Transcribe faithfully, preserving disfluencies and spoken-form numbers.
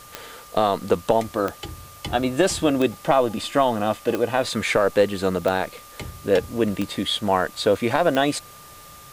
um, the bumper. I mean, this one would probably be strong enough, but it would have some sharp edges on the back that wouldn't be too smart. So if you have a nice